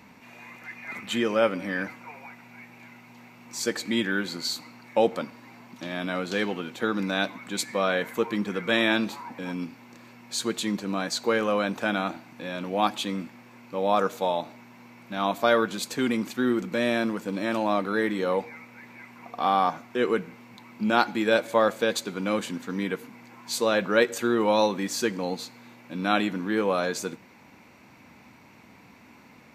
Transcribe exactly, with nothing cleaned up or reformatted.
G eleven here, six meters is open, and I was able to determine that just by flipping to the band and switching to my Squalo antenna and watching the waterfall. Now if I were just tuning through the band with an analog radio, uh, it would not be that far-fetched of a notion for me to slide right through all of these signals and not even realize that